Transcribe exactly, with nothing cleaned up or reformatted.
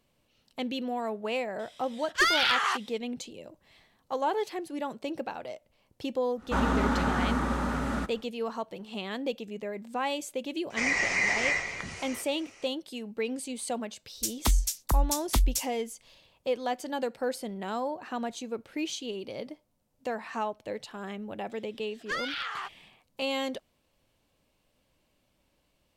and be more aware of what people are actually giving to you. A lot of times we don't think about it. People give you their time, they give you a helping hand, they give you their advice, they give you anything, right? And saying thank you brings you so much peace almost, because it lets another person know how much you've appreciated their help, their time, whatever they gave you. And